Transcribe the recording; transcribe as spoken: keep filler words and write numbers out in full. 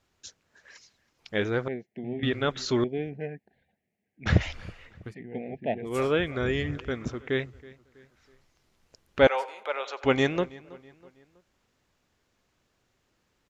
Eso fue, estuvo bien absurdo, o sea, Pues sí, ¿verdad? cómo Sí, ya pasó, está. ¿verdad? Y nadie pensó que... Pero, pero suponiendo